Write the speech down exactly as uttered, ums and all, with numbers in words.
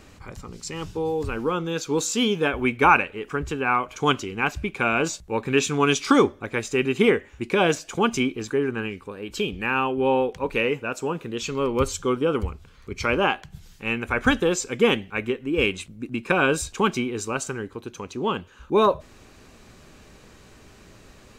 Python examples, I run this, we'll see that we got it. It printed out twenty, and that's because, well, condition one is true, like I stated here, because twenty is greater than or equal to eighteen. Now, well, okay, that's one condition. Let's go to the other one. We try that. And if I print this, again, I get the age, because twenty is less than or equal to twenty-one. Well,